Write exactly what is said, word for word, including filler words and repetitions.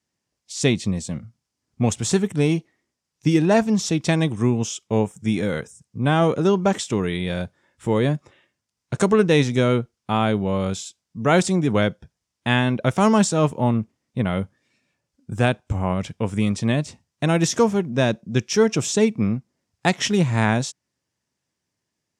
Satanism. More specifically, the eleven satanic rules of the earth. Now, a little backstory uh, for you. A couple of days ago, I was browsing the web and I found myself on, you know, that part of the internet, and I discovered that the Church of Satan actually has